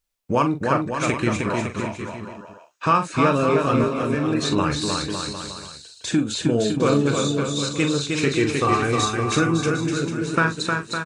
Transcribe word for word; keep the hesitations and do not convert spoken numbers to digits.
one cup chicken broth, half yellow onion slice, two small boneless skinless chicken thighs trimmed fat.